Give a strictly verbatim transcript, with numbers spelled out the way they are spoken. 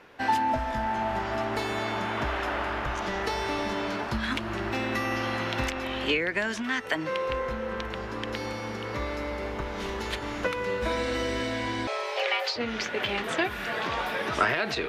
Here goes nothing. You mentioned the cancer? I had to.